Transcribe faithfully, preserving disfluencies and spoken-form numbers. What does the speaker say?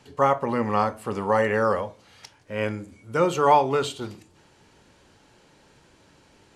proper Luminoc for the right arrow, and those are all listed